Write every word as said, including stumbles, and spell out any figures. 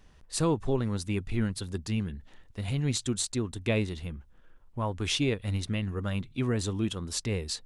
So appalling was the appearance of the demon that Henry stood still to gaze at him, while Bashir and his men remained irresolute on the stairs.